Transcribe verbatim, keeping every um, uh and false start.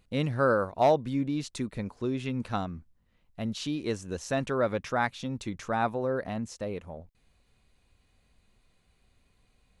In her all beauties to conclusion come, and she is the center of attraction to traveler and stay-at-home.